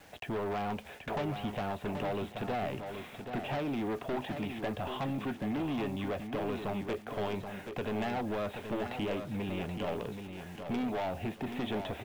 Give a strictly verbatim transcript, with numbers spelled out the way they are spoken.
to around twenty thousand dollars today. Bukele reportedly spent one hundred million U S dollars on Bitcoin that are now worth forty-eight million dollars. Meanwhile, his decision to